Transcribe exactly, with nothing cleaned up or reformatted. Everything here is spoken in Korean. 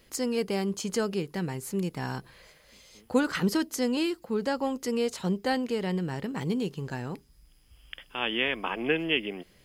골다공증에 대한 지적이 일단 많습니다. 골감소증이 골다공증의 전 단계라는 말은 맞는 얘기인가요? 아, 예, 맞는 얘기입니다.